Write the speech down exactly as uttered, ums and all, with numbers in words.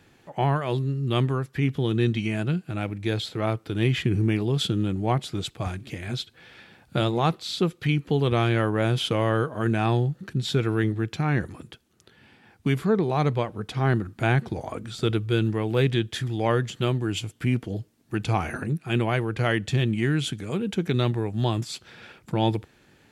are a number of people in Indiana, and I would guess throughout the nation, who may listen and watch this podcast. Uh, lots of people at I R S are, are now considering retirement. We've heard a lot about retirement backlogs that have been related to large numbers of people retiring. I know I retired ten years ago, and it took a number of months for all the